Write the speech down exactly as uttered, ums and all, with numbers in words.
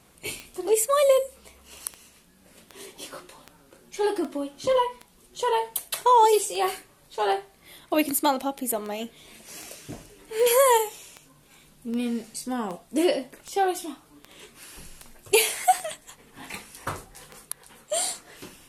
Are you smiling? You good boy. Charlotte, good boy. Charlotte. Charlotte. Oh, you see ya. Charlotte. Oh, we can smell the puppies on me. You mean smile? Show us smile.